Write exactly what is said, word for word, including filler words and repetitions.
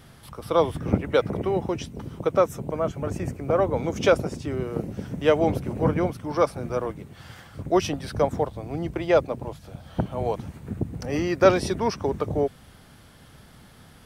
Сразу скажу, ребята, кто хочет кататься по нашим российским дорогам, ну, в частности, я в Омске, в городе Омске ужасные дороги. Очень дискомфортно, ну, неприятно просто. Вот. И даже сидушка вот такого